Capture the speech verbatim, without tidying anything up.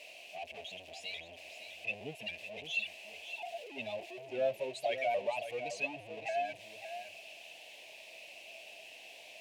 watching, seeing, and listening to this. You know, there are folks like uh, Rod Ferguson who have